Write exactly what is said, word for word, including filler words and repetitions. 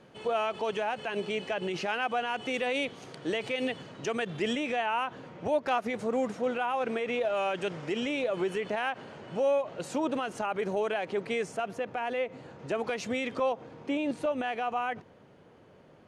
को जो है तनकीद का निशाना बनाती रही। लेकिन जो मैं दिल्ली गया वो काफ़ी फ्रूटफुल रहा और मेरी जो दिल्ली विज़िट है वो सूदमंद साबित हो रहा है, क्योंकि सबसे पहले जम्मू कश्मीर को तीन सौ मेगावाट